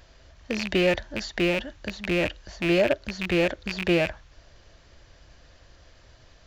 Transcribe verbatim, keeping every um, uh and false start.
сбер сбер сбер сбер сбер сбер